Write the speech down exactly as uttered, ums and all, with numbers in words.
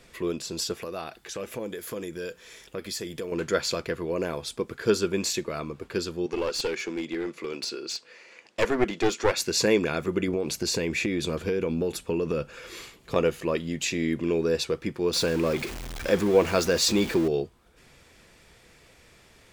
influence and stuff like that, because I find it funny that, like you say, you don't want to dress like everyone else, but because of Instagram and because of all the like social media influencers, everybody does dress the same now. Everybody wants the same shoes, and I've heard on multiple other kind of like YouTube and all this where people are saying like everyone has their sneaker wall.